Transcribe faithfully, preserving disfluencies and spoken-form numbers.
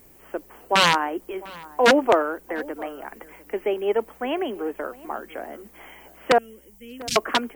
supply is over their demand because they need a planning reserve margin. So they will come to